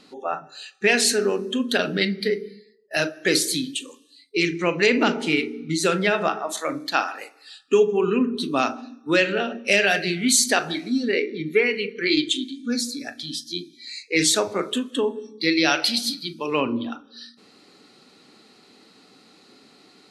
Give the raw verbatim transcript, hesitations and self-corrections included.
persero totalmente eh, prestigio. E il problema che bisognava affrontare dopo l'ultima guerra era di ristabilire i veri pregi di questi artisti e soprattutto degli artisti di Bologna,